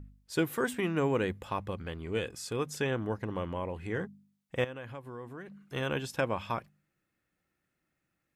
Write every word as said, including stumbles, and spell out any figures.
So first we need to know what a pop-up menu is. So let's say I'm working on my model here, and I hover over it, and I just have a hot